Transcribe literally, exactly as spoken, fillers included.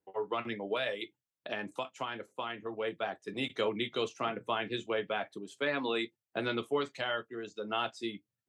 or running away and f- trying to find her way back to Nico. Nico's trying to find his way back to his family. And then the fourth character is the Nazi